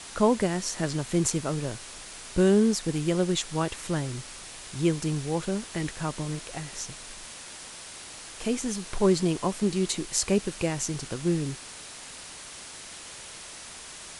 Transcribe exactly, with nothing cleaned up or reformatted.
Coal gas has an offensive odour, burns with a yellowish-white flame, yielding water and carbonic acid. Cases of poisoning often due to escape of gas into the room